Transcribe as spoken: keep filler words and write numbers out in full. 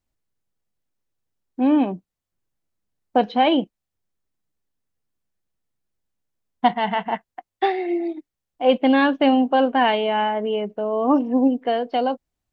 हम्म। परछाई। इतना सिंपल था यार ये तो। कर चलो।